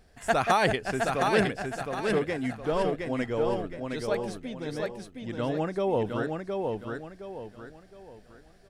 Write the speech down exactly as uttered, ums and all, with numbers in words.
It's the highest. It's the limit. It's the limit. So again, you don't want to go over it. Just like the speed limit. You don't want to go over it. You don't want to go over it.